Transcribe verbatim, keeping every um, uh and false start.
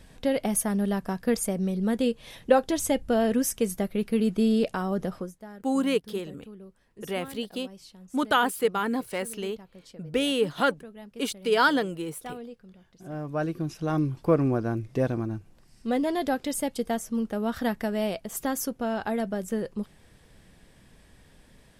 ډاکټر احسان الله کاکړ صاحب میلمه دی. ډاکټر صاحب روس کې زده کړې کړې دي او د خوزدار پورے کھیل میں ریفری کے متعصبانہ فیصلے بے حد اشتعال انگیز تھے. وعلیکم السلام. کورم ودان ډیر مننه. مننه ډاکټر صاحب چې تاسو موږ ته وخت راکوي. تاسو په اړه به